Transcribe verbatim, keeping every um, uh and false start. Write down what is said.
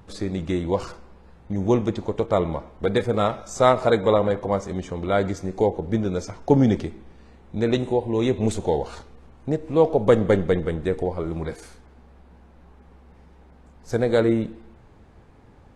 Seyni Gueye wax ñu wëlbati ko totalement ba defe naa sànq rek balaa may commencé émission bi laa gis ni kooko bind na sax communiqué ne lañ ko wax loo yëpp mosu koo wax nit loo ko bañ bañ bañ bañ dee ko waxal li mu def Sénégal yi